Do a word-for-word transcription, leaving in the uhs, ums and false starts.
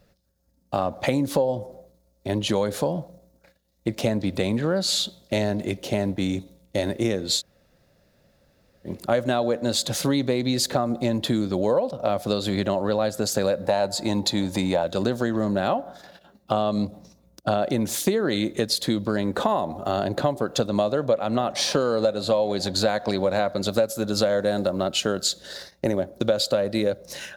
uh, painful and joyful. It can be dangerous, and it can be and is. I've now witnessed three babies come into the world. Uh, for those of you who don't realize this, they let dads into the uh, delivery room now. Um, uh, in theory, it's to bring calm uh, and comfort to the mother, but I'm not sure that is always exactly what happens. If that's the desired end, I'm not sure it's, anyway, the best idea.